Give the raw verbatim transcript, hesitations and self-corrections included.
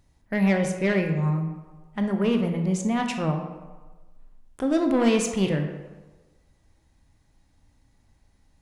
Her hair is very long, and the wave in it is natural. The little boy is Peter.